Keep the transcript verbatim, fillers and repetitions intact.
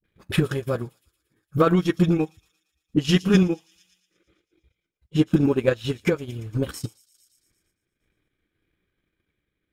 Purée, Valou. Valou, j'ai plus de mots. J'ai plus de mots. J'ai plus de mots, les gars. J'ai le cœur, il... Merci.